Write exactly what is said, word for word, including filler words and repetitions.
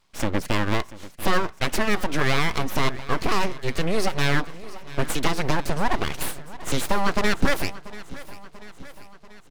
So he scared of it. So I turned it to Julia and said, okay, you can use it now, but she doesn't go to Little Mix. She's still looking out perfect.